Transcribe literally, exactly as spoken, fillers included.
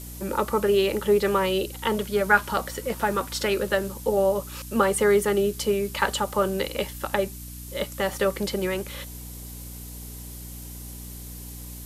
I'll probably include in my end of year wrap-ups if I'm up to date with them, or my series I need to catch up on if I if they're still continuing.